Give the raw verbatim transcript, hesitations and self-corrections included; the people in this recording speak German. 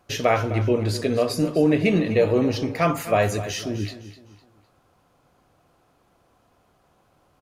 waren die Bundesgenossen ohnehin in der römischen Kampfweise geschult.